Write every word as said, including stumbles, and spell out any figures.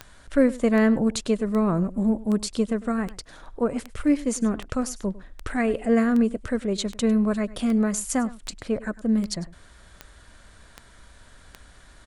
Prove that I am altogether wrong or altogether right, or if proof is not possible, pray allow me the privilege of doing what I can myself to clear up the matter.